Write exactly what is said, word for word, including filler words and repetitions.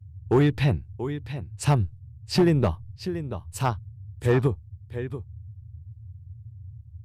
오일팬, 오일팬. 삼. 실린더, 실린더. 사. 밸브, 밸브.